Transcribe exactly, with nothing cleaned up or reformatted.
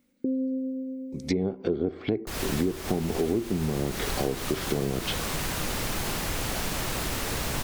Der Reflex wird vom Rückenmark aus gesteuert.